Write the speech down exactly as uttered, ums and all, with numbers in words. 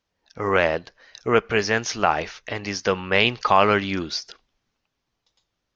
Red represents life and is the main color used.